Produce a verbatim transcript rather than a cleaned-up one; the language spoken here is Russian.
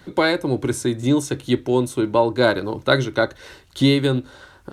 Поэтому присоединился к японцу и болгарину, так же как Кевин